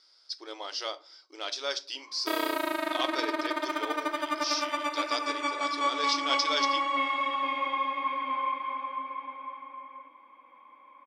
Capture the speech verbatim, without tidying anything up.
spunem așa, în același timp să apere drepturile omului și tratatele internaționale și în același timp